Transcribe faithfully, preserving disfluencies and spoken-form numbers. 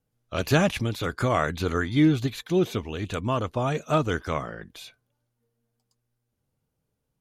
Attachments are cards that are used exclusively to modify other cards.